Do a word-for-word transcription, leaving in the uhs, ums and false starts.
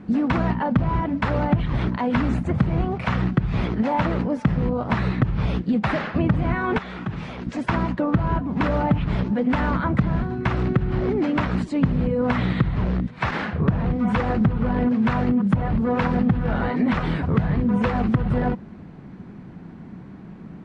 You were a bad boy, I used to think that it was cool. You took me down just like a Rob Roy, but now I'm coming after you. Run, devil, run, run, devil, run, run, run, devil, devil.